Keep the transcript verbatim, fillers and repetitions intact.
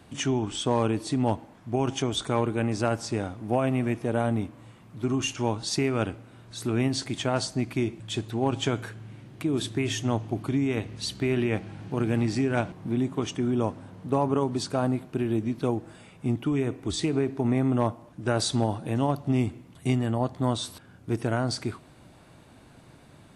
So recimo borčevska organizacija, vojni veterani, društvo Sever, slovenski častniki, četvorček, ki uspešno pokrije, spelje, organizira veliko število dobro obiskanih prireditev in tu je posebej pomembno, da smo enotni in enotnost veteranskih